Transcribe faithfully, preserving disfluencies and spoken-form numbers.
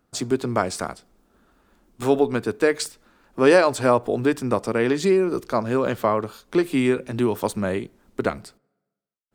button bij staat. Bijvoorbeeld met de tekst: wil jij ons helpen om dit en dat te realiseren? Dat kan heel eenvoudig. Klik hier en doe alvast mee. Bedankt.